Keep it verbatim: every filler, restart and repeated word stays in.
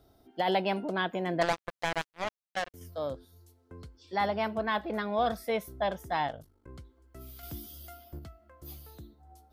Lalagyan po natin ng dalawang kutsarang sauce. Lalagyan po natin ng Worcestersauce.